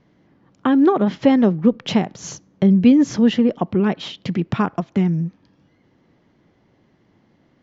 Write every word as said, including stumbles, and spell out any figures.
I'm not a fan of group chats and being socially obliged to be part of them.